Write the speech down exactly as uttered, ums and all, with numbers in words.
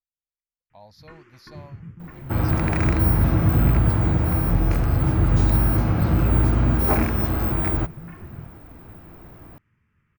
Also, the song